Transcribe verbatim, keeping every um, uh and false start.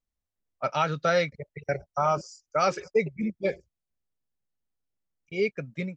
और आज होता है कि यार काश, काश एक दिन के एक दिन